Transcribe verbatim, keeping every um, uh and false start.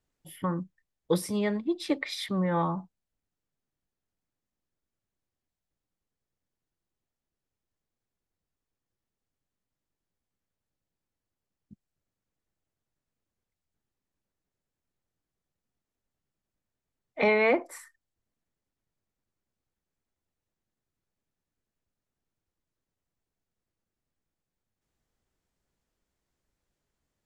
olsun. O senin hiç yakışmıyor. Evet.